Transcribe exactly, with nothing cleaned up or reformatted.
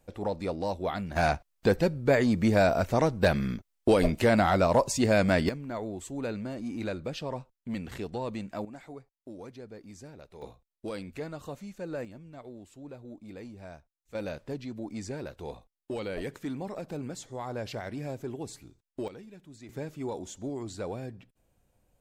رضي الله عنها تتبعي بها أثر الدم، وإن كان على رأسها ما يمنع وصول الماء إلى البشرة من خضاب أو نحوه وجب إزالته، وإن كان خفيفا لا يمنع وصوله إليها فلا تجب إزالته. ولا يكفي المرأة المسح على شعرها في الغسل، وليلة الزفاف وأسبوع الزواج